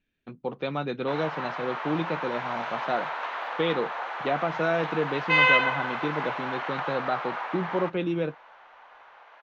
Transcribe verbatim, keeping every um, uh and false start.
por temas de drogas en la salud pública te lo dejamos pasar. Pero ya pasada de tres veces no te vamos a admitir porque a fin de cuentas bajo tu propia libertad